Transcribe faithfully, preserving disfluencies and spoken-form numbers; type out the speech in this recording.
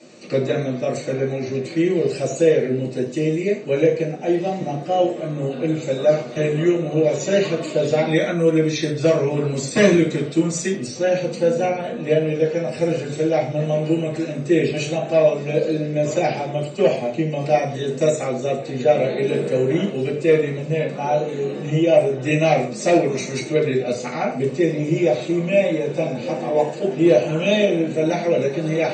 قدام الطرف الموجود فيه والخسائر المتتالية، ولكن أيضا نقاو أنه الفلاح اليوم هو صيحة فزع، لأنه اللي باش يتضرر هو المستهلك التونسي. صيحة فزع لأنه إذا كان خرج الفلاح من منظومة الإنتاج باش نلقاو المساحة مفتوحة كما قاعد تسعى وزارة التجارة إلى التوريد، وبالتالي من هنا مع انهيار الدينار تصور باش تولي الأسعار. بالتالي هي حماية حتى وقفه، هي حماية للفلاح ولكن هي